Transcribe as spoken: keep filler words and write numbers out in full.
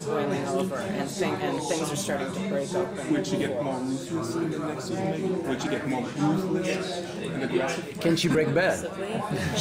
boiling over and, thing, and things are starting to break open. Would she get more ruthless in the next season maybe? Would she get more ruthless and aggressive? Can she break bad?